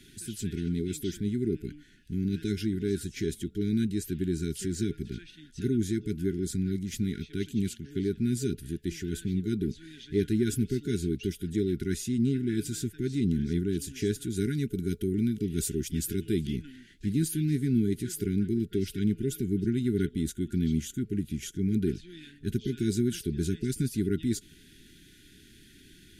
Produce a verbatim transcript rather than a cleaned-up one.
Центральной и Восточной Европы, но она также является частью плана дестабилизации Запада. Грузия подверглась аналогичной атаке несколько лет назад, в две тысячи восьмом году, и это ясно показывает, то, что делает Россия, не является совпадением, а является частью заранее подготовленной долгосрочной стратегии. Единственной виной этих стран было то, что они просто выбрали европейскую экономическую и политическую модель. Это показывает, что безопасность европейской